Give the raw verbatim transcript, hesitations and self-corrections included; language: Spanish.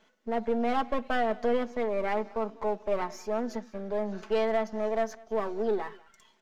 La primera preparatoria federal por cooperación se fundó en Piedras Negras, Coahuila.